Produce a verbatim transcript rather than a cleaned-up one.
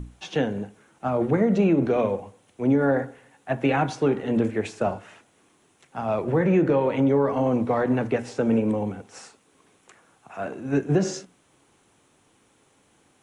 Question, uh, where do you go when you're at the absolute end of yourself? Uh, where do you go in your own Garden of Gethsemane moments? Uh, th this